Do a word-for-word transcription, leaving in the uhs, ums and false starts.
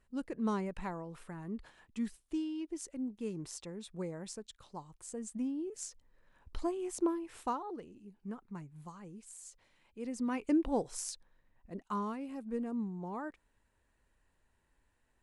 Look at my apparel, friend. Do thieves and gamesters wear such cloths as these? Play is my folly, not my vice. It is my impulse, and I have been a martyr.